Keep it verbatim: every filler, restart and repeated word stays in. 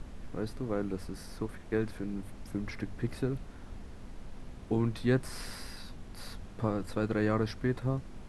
Weißt du, weil das ist so viel Geld für ein, für ein Stück Pixel. Und jetzt, paar, zwei, drei Jahre später,